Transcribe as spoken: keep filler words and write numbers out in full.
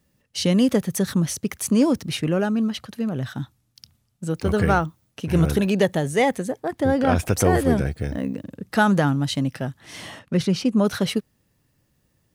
שנית, אתה צריך מספיק צניעות בשביל לא להאמין מה שכותבים עליך. זה אותו דבר. כי גם מתחיל להגיד, אתה זה, אתה זה, אתה רגע, אז אתה תעוף מדי, כן. calm down, מה שנקרא. ושלישית, מאוד חשוב,